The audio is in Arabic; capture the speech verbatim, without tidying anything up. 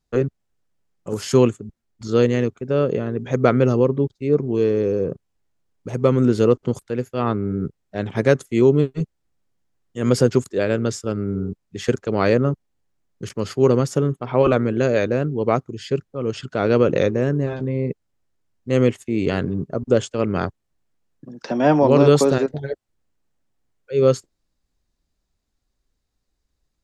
الديزاين او الشغل في الديزاين يعني وكده، يعني بحب اعملها برضو كتير، وبحب اعمل ديزاينات مختلفة عن يعني حاجات في يومي. يعني مثلا شفت اعلان مثلا لشركة معينة مش مشهورة مثلا، فاحاول اعمل لها اعلان وابعته للشركة، ولو الشركة عجبها الاعلان يعني نعمل فيه، يعني ابدا اشتغل معاه. تمام والله، وبرضه يا اسطى كويس يعني في جدا. حاجات. ايوه يا اسطى.